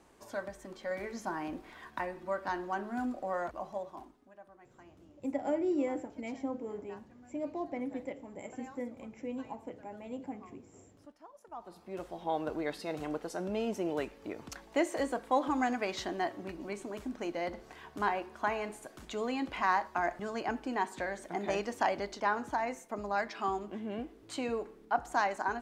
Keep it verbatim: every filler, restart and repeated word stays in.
Service interior design. I work on one room or a whole home, whatever my client needs. In the early years of national building, Singapore benefited from the assistance and training offered by many countries. So tell us about this beautiful home that we are standing in with this amazing lake view. This is a full home renovation that we recently completed. My clients, Julie and Pat, are newly empty nesters, and okay. they decided to downsize from a large home mm-hmm. to upsize on a